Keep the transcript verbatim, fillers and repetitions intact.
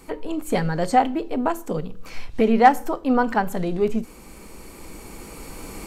insieme ad Acerbi e Bastoni. Per il resto, in mancanza dei due titoli